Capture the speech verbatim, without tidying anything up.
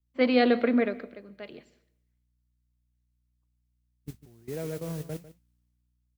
Sería lo primero que preguntarías. Si pudiera hablar con los animales,